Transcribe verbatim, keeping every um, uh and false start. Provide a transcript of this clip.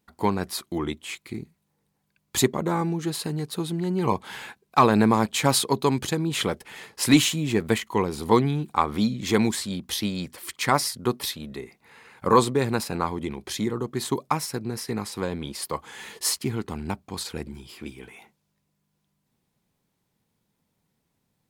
konec uličky. Připadá mu, že se něco změnilo, ale nemá čas o tom přemýšlet. Slyší, že ve škole zvoní a ví, že musí přijít včas do třídy. Rozběhne se na hodinu přírodopisu a sedne si na své místo. Stihl to na poslední chvíli.